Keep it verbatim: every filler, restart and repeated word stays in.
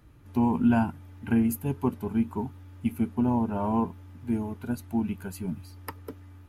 La "Revista de Puerto Rico" y fue colaborador de otras publicaciones.